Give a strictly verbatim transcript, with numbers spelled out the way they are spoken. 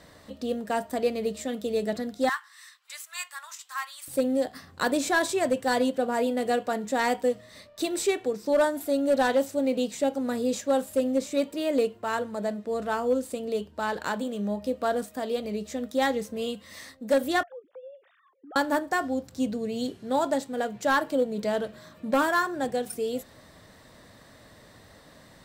team का स्थलीय निरीक्षण के लिए गठन किया, जिसमें धनुषधारी सिंह, अधिशासी अधिकारी प्रभारी नगर पंचायत खिमशेपुर सोरन सिंह, राजस्व निरीक्षक महेश्वर सिंह, क्षेत्रीय लेखपाल मदनपुर राहुल सिंह लेखपाल आदि ने मौके पर स्थलीय निरीक्षण किया, जिसमें गजियापुर मानधनता बूथ की दूरी नौ दशमलव चार किलोमीटर, बहराम नगर से